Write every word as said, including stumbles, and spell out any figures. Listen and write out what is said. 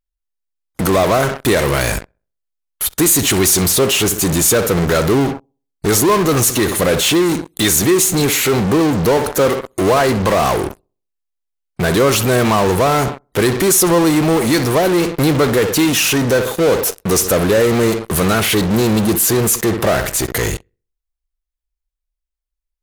Глава первая. В тысяча восемьсот шестидесятом году из лондонских врачей известнейшим был доктор Уай Брау. Надежная молва приписывала ему едва ли не богатейший доход, доставляемый в наши дни медицинской практикой.